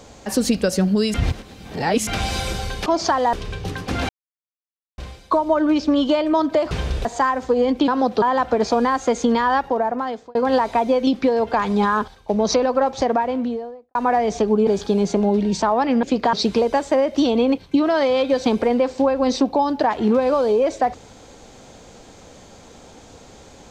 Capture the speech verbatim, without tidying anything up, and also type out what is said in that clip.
su situación judicial. Como Luis Miguel Montejo Salazar fue identificada como la persona asesinada por arma de fuego en la calle Dipio de Ocaña, como se logra observar en video de cámara de seguridad. Quienes se movilizaban en una bicicleta se detienen y uno de ellos emprende fuego en su contra y luego de esta